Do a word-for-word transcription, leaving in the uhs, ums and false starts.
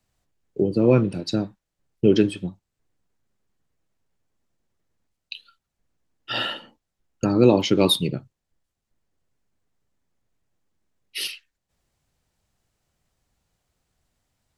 我在外面打架，你有证据吗？哪个老师告诉你的？